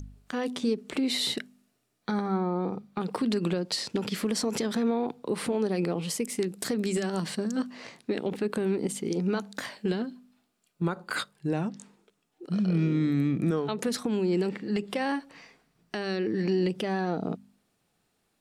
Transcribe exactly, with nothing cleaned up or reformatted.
qui est plus un, un coup de glotte. Donc il faut le sentir vraiment au fond de la gorge. Je sais que c'est très bizarre à faire, mais on peut quand même essayer. Mak-la. Mak-la. Euh, mmh, non. Un peu trop mouillé. Donc le K, euh, le K